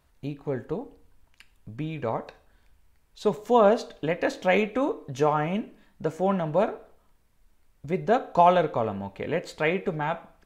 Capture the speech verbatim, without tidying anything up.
equal to B dot. So first let us try to join the phone number with the caller column. Okay, let's try to map